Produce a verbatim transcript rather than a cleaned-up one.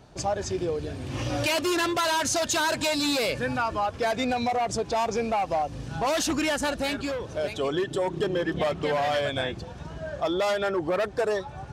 सारे सीधे हो जाएंगे। कैदी नंबर आठ सौ चार के लिए जिंदाबाद, कैदी नंबर आठ सौ चार जिंदाबाद। बहुत शुक्रिया सर, थैंक यू। चोली चौक के मेरी बात दुआ है, नहीं अल्लाह इन्होंने गरक करे।